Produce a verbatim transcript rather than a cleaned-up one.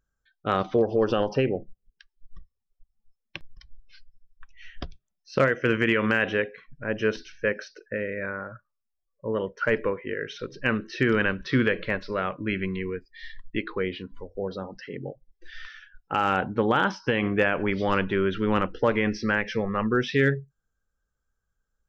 uh, for horizontal table. Sorry for the video magic. I just fixed a, uh, a little typo here. So it's M two and M two that cancel out, leaving you with the equation for horizontal table. Uh, the last thing that we want to do is we want to plug in some actual numbers here.